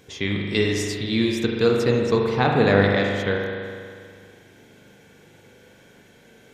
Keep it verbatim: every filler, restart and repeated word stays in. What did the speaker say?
Two is to use the built-in vocabulary editor.